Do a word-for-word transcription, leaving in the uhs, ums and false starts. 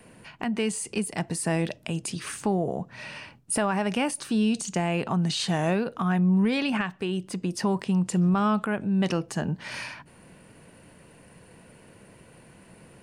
And this is episode eighty-four. So I have a guest for you today on the show. I'm really happy to be talking to Margaret Middleton.